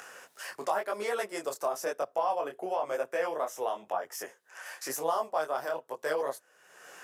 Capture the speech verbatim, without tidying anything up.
Mutta aika mielenkiintoista on se, että Paavali kuvaa meitä teuraslampaiksi. Siis lampaita on helppo teurastaa.